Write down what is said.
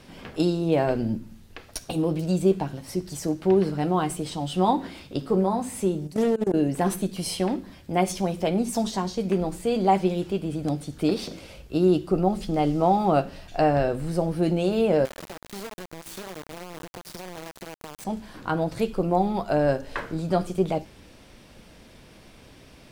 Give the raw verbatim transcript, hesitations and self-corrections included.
et, euh, et mobilisée par ceux qui s'opposent vraiment à ces changements, et comment ces deux institutions, nation et famille, sont chargées de dénoncer la vérité des identités, et comment finalement euh, vous en venez euh, à montrer comment euh, l'identité de la